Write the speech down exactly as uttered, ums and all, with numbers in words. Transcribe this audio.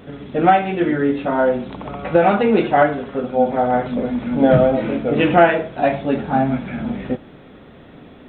It might need to be recharged. Because I don't think we charged it for the whole time, actually. No, I don't think so. We should try actually time it.